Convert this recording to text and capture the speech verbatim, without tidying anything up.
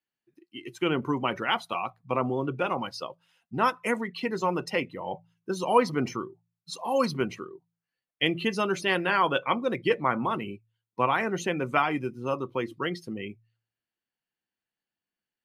it's going to improve my draft stock, but I'm willing to bet on myself. Not every kid is on the take, y'all. This has always been true. This has always been true. And kids understand now that I'm going to get my money, but I understand the value that this other place brings to me.